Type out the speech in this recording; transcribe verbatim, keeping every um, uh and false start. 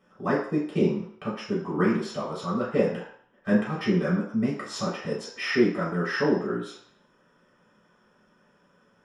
Like the king, touch the greatest of us on the head, and touching them make such heads shake on their shoulders.